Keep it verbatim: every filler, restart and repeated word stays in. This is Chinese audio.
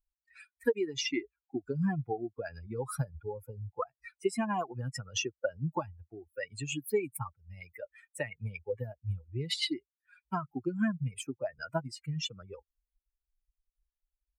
特别的是，古根汉博物馆呢有很多分馆。接下来我们要讲的是本馆的部分，也就是最早的那个在美国的纽约市。那古根汉美术馆呢到底是跟什么有